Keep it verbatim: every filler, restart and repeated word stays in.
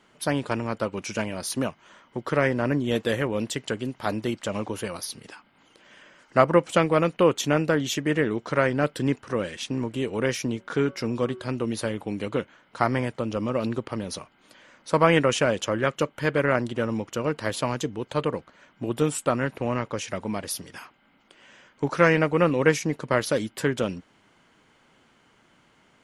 협상이 가능하다고 주장해왔으며 우크라이나는 이에 대해 원칙적인 반대 입장을 고수해왔습니다. 라브로프 장관은 또 지난달 이십일일 우크라이나 드니프로의 신무기 오레슈니크 중거리 탄도미사일 공격을 감행했던 점을 언급하면서 서방이 러시아의 전략적 패배를 안기려는 목적을 달성하지 못하도록 모든 수단을 동원할 것이라고 말했습니다. 우크라이나군은 오레슈니크 발사 이틀 전